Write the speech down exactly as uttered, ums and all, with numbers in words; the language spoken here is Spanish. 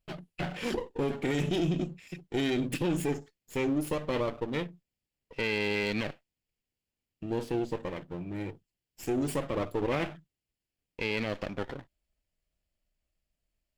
Ok. Entonces, ¿se usa para comer? Eh, no. No se usa para comer. ¿Se usa para cobrar? Eh, no, tampoco.